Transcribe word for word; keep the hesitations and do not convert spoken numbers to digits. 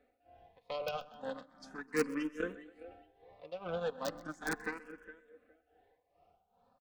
I found out that it's for good reason. I never really liked this aircraft.